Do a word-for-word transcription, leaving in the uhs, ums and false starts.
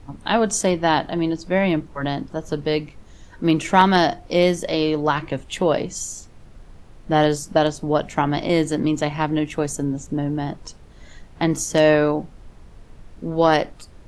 I would say that, I mean, it's very important. That's a big, I mean, trauma is a lack of choice. That is, that is what trauma is. It means I have no choice in this moment. And so what